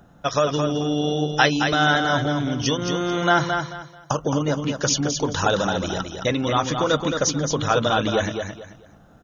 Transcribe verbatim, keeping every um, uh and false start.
और उन्होंने अपनी कसमों को ढाल बना लिया, यानी मुनाफिकों ने अपनी कसमों को ढाल बना लिया है।